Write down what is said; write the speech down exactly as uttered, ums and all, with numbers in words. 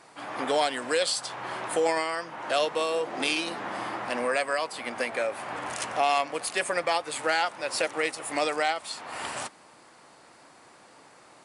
You can go on your wrist, forearm, elbow, knee, and wherever else you can think of. Um, what's different about this wrap that separates it from other wraps?